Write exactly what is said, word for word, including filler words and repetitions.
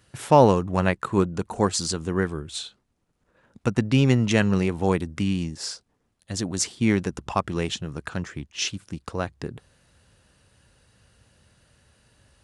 I followed when I could the courses of the rivers, but the demon generally avoided these, as it was here that the population of the country chiefly collected.